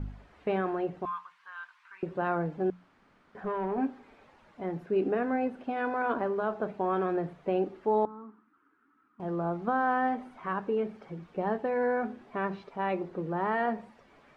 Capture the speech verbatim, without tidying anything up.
family font with the pretty flowers in home. And Sweet Memories camera. I love the font on this. Thankful. I love us. Happiest together. Hashtag blessed.